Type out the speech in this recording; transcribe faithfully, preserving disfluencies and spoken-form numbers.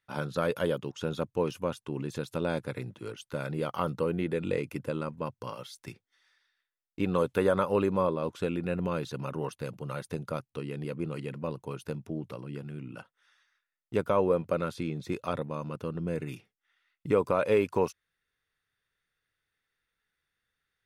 Hän sai ajatuksensa pois vastuullisesta lääkärin työstään ja antoi niiden leikitellä vapaasti. Innoittajana oli maalauksellinen maisema ruosteenpunaisten kattojen ja vinojen valkoisten puutalojen yllä. Ja kauempana siinsi arvaamaton meri, joka ei koskaan